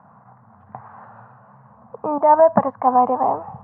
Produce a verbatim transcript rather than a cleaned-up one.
Давай поразговариваем.